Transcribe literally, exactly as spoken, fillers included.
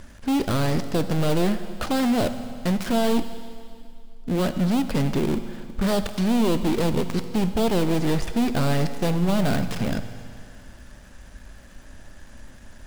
"Three-Eye," said the mother, "climb up and try what you can do. Perhaps you will be able to see better with your three eyes than One Eye can."